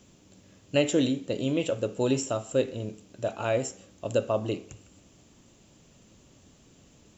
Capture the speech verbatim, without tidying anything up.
Naturally, the image of the police suffered in the eyes of the public.